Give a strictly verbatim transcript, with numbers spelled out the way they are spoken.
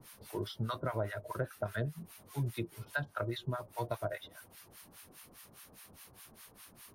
músculs no treballar correctament, un tipus d'estrabisme pot aparèixer.